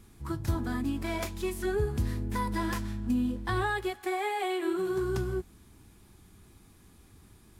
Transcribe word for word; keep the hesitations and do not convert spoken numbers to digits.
言葉にできずただ見上げてる